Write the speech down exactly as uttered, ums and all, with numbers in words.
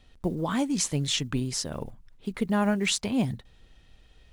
But why these things should be so, he could not understand.